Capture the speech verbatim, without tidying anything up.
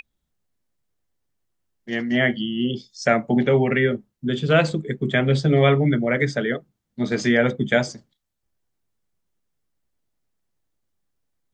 Bien, bien, aquí está un poquito aburrido. De hecho, estaba su- escuchando ese nuevo álbum de Mora que salió. No sé si ya lo escuchaste.